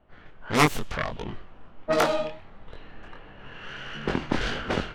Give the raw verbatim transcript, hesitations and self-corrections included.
That's the problem.